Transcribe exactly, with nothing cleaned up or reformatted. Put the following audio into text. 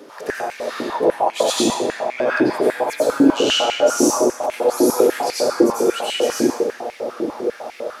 mediów przez